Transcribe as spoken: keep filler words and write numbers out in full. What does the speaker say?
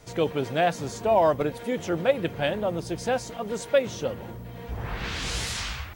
Scope is NASA's star, but its future may depend on the success of the space shuttle.